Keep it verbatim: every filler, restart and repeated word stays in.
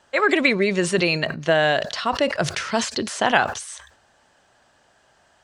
Today we're going to be revisiting the topic of trusted setups.